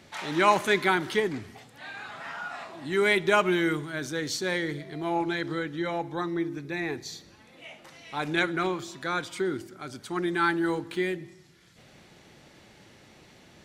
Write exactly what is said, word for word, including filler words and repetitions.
And y'all think I'm kidding. U A W, as they say in my old neighborhood, you all brung me to the dance. I'd never know, it's God's truth. I was a twenty-nine-year-old kid.